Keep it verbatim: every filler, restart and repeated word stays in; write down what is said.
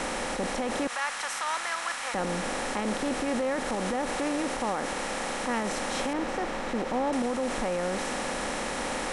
but take you back to Sawmill with him, and keep you there till death do you part, as chanceth to all mortal pairs.